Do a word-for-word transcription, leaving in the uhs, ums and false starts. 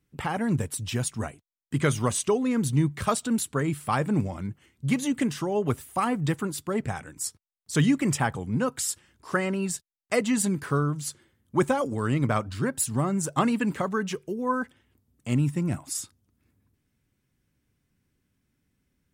pattern that's just right. Because Rust-Oleum's new Custom Spray five in one gives you control with five different spray patterns. So you can tackle nooks, crannies, edges, and curves without worrying about drips, runs, uneven coverage, or anything else.